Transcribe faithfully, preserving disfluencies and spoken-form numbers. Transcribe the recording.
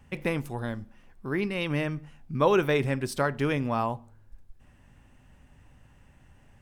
nickname for him, rename him, motivate him to start doing well.